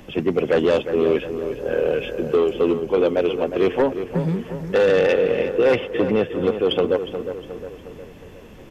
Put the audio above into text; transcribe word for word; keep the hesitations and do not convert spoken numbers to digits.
σε την πυρκαγιά στο ελληνικό διαμέρισμα Τρίφο. Mm-hmm. ε, έχει ξυπνήσει τους τελευταίους σαράντα